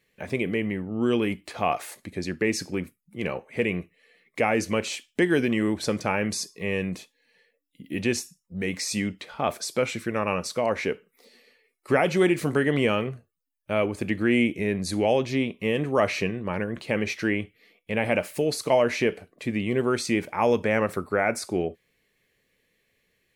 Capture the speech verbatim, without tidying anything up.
I think it made me really tough because you're basically, you know, hitting guys much bigger than you sometimes. And it just makes you tough, especially if you're not on a scholarship. Graduated from Brigham Young uh, with a degree in zoology and Russian, minor in chemistry. And I had a full scholarship to the University of Alabama for grad school.